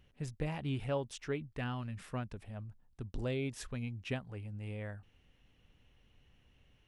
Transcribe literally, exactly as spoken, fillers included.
His bat he held straight down in front of him, the blade swinging gently in the air.